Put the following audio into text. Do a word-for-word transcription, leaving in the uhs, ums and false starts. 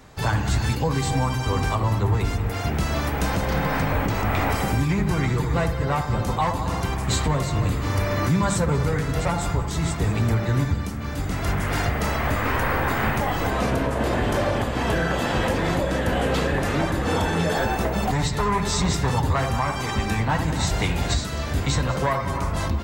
Time should be always monitored along the way. Delivery of live tilapia to outlet is twice a week. You must have a very good transport system in your delivery. The storage system of live market in the United States is an aquarium.